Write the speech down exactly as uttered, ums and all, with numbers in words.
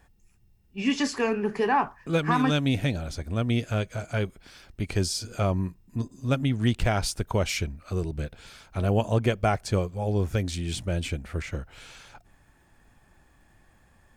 You just go and look it up. Let How me much- let me hang on a second. Let me uh, I, I because um, let me recast the question a little bit, and I want I'll get back to all of the things you just mentioned for sure.